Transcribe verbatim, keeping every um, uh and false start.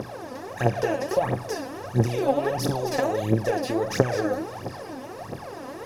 At that point, the omens will tell you that your treasure